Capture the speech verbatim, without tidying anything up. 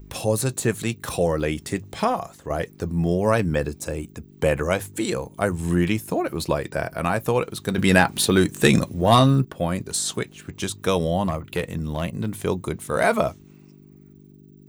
positively correlated path, right? The more I meditate, the better I feel. I really thought it was like that. And I thought it was going to be an absolute thing. At one point, the switch would just go on. I would get enlightened and feel good forever.